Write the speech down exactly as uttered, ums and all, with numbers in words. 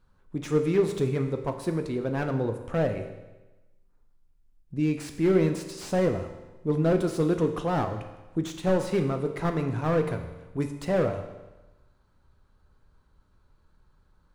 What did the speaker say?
which reveals to him the proximity of an animal of prey. The experienced sailor will notice a little cloud which tells him of a coming hurricane with terror.